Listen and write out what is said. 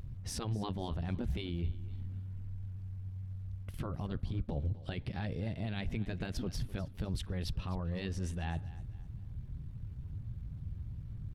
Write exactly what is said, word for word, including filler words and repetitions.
some level of empathy for other people. Like, I, and I think that that's what fil- film's greatest power is, is that